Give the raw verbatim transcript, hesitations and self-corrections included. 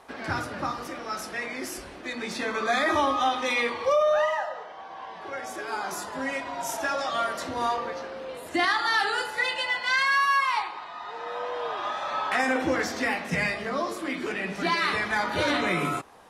Cosmopolitan of Las Vegas, Finley Chevrolet, home of the, woo! Of course, uh, Sprint, Stella Artois, which Stella, who's drinking tonight? And of course, Jack Daniels, we couldn't forget him now, could we?